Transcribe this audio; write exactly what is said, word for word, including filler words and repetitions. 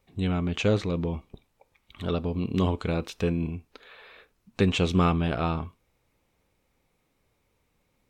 nemáme čas, lebo, lebo mnohokrát ten, ten čas máme a